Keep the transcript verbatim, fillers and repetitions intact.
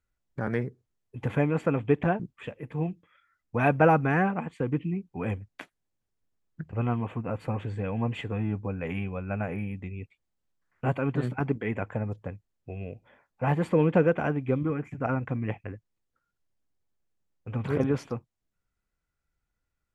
يعني ايه؟ انت فاهم يا اسطى؟ انا في بيتها في شقتهم وقاعد بلعب معاها، راحت سايبتني وقامت. طب انا المفروض اتصرف ازاي؟ اقوم امشي طيب ولا ايه؟ ولا انا ايه دنيتي؟ راحت قامت يا اسطى، مم. قعدت بعيد على الكنبه التانيه ومو. راحت يا اسطى مامتها جت قعدت جنبي وقالت لي تعالى نكمل احنا ده. انت متخيل يا اسطى؟